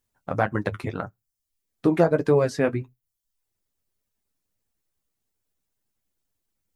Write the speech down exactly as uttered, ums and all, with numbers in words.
Badminton खेलना। तुम क्या करते हो ऐसे अभी?